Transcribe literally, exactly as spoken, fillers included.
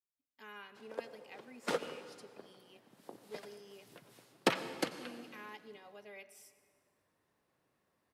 um, you know, at like every stage to be really looking at, you know, whether it's